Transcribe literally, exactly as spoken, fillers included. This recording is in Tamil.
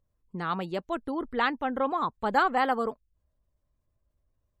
நாம எப்போ டூர் பிளான் பண்றோமோ அப்பதான் வேலை வரும்.